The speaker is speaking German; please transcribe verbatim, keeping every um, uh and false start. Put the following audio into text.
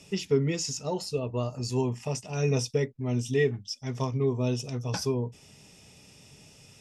Ich, bei mir ist es auch so, aber so in fast allen Aspekten meines Lebens. Einfach nur, weil es einfach so